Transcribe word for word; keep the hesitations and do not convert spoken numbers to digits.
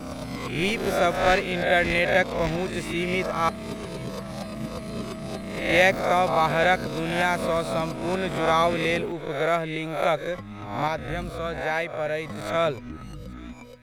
द्वीप सब पर इंटरनेटक पहुँच सीमित आ किएक तऽ बाहरक दुनियासँ संपूर्ण जुड़ाव लेल उपग्रह लिंकक माध्यमसँ जाय पड़ैत छल।